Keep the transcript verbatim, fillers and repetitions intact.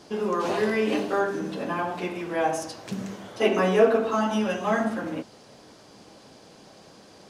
who are weary and burdened, and I will give you rest. Take my yoke upon you and learn from me.